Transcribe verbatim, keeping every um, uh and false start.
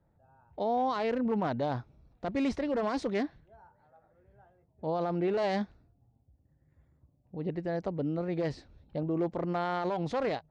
Oh, airin belum ada. Tapi listrik udah masuk ya? Ya, alhamdulillah listrik. Oh, alhamdulillah ya. Oh, jadi ternyata bener nih guys. Yang dulu pernah longsor ya?